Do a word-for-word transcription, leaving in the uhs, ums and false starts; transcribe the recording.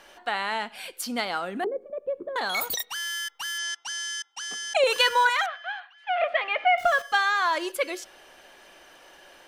아빠, 지나야 얼마나 지났겠어요? 이게 뭐야? 세상에 페퍼 아빠, 이 책을